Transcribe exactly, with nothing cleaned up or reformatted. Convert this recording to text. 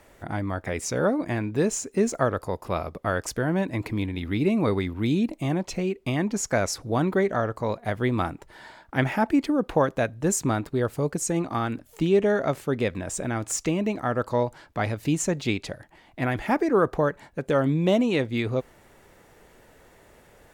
I'm Mark Isero, and this is Article Club, our experiment in community reading where we read, annotate, and discuss one great article every month. I'm happy to report that this month we are focusing on Theater of Forgiveness, an outstanding article by Hafisa Jeter. And I'm happy to report that there are many of you who have